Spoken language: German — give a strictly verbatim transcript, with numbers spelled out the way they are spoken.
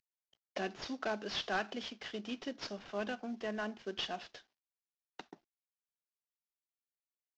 Dazu gab es staatliche Kredite zur Förderung der Landwirtschaft.